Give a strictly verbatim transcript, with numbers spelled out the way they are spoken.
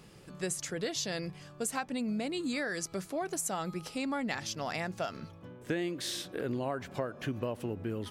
This tradition was happening many years before the song became our national anthem. Thanks in large part to Buffalo Bills